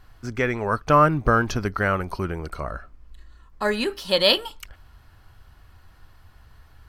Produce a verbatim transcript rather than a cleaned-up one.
is getting worked on burned to the ground, including the car. Are you kidding?